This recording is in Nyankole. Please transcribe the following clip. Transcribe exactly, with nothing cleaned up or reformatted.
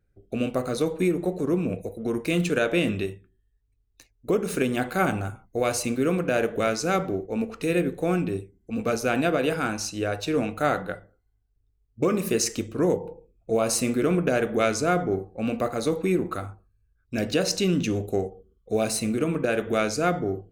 omu mpaka z'okwiruka okurumu okuguru k'encurabende, Godfrey Nyakana owasingiire omudaari gwa zaabu omu kuteera ebikonde omu bazaani abari ahansi ya kiro nkaaga, Boniface Kiprop owasingiire omudaari gwa zaabu omu mpaka z'okwiruka na Justin Njuko owasingiire omudaari gwa zaabu